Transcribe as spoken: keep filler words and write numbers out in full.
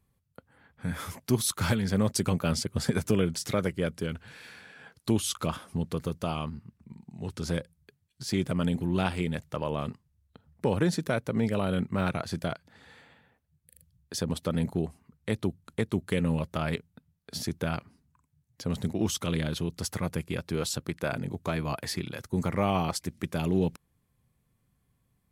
tuskailin sen otsikon kanssa, kun siitä tuli nyt strategiatyön tuska, mutta, tota, mutta se, siitä mä niin kuin lähin, että tavallaan pohdin sitä, että minkälainen määrä sitä semmoista niin kuin etu, etukenoa tai sitä semmoista niin kuin uskaliaisuutta strategiatyössä pitää niin kuin kaivaa esille, että kuinka raasti pitää luopua